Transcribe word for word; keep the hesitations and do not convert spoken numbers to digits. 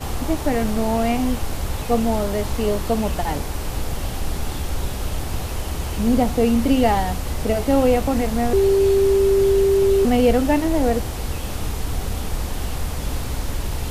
pero no es como decir como tal. Mira, estoy intrigada. Creo que voy a ponerme a ver. Me dieron ganas de ver